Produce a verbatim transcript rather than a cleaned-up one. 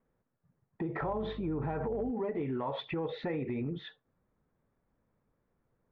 Because you have already lost your savings.